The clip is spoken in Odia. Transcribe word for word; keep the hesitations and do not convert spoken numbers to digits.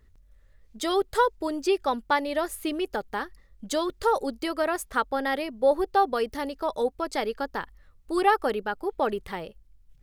ଯୌଥ ପୁଞ୍ଜି କମ୍ପାନୀର ସୀମିତତା, ଯୌଥ ଉଦ୍ୟୋଗର ସ୍ଥାପନାରେ ବହୁତ ବୈଧାନିକ ଔପଚାରିକତା ପୁରା କରିବାକୁ ପଡ଼ିଥାଏ ।